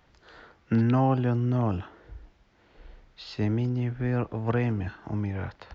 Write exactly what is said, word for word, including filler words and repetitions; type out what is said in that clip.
ноль ноль семь не время умирать.